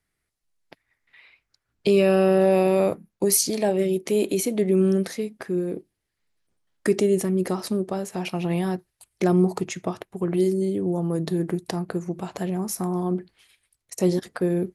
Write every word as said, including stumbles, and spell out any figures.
Et euh, aussi, la vérité, essaie de lui montrer que, que t'aies des amis garçons ou pas, ça change rien à l'amour que tu portes pour lui ou en mode le temps que vous partagez ensemble. C'est-à-dire que